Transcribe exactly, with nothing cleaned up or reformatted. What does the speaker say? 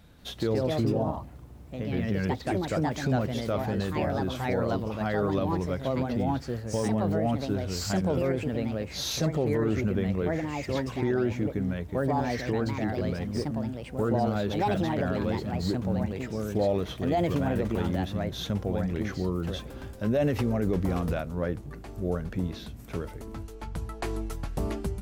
Still, still too long. long. And, and, and it's, it's got, got too much, too much stuff in it. Higher level, higher level of higher level of expertise. What one wants is a simple version of English. Simple version of English. Simple version of English. As clear as you can make it. Organized transparently and simple English words. Organized transparently and simple English words. Flawlessly, and then if you want to go beyond that, write simple English words. And then if you want to go beyond that and write War and Peace, terrific.